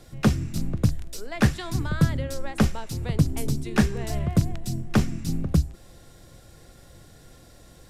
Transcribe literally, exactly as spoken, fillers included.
Let your mind rest, my friend, and do it.